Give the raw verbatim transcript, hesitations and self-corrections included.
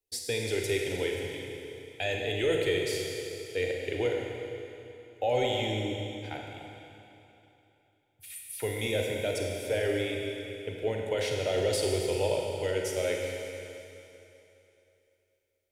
things are taken away from you. And in your case, they, they were. Are you happy? For me, I think that's a very important question that I wrestle with a lot, where it's like,